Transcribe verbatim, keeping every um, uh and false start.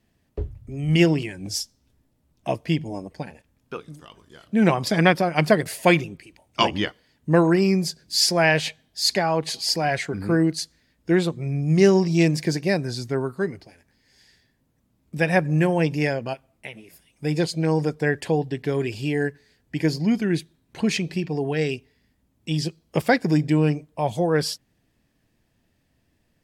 millions of people on the planet. Billions, probably, yeah. No, no, I'm saying I'm not talking. I'm talking fighting people. Like oh, yeah. Marines slash scouts slash recruits. Mm-hmm. There's millions, because again, this is their recruitment planet, that have no idea about anything. They just know that they're told to go to here because Luther is pushing people away. He's effectively doing a Horus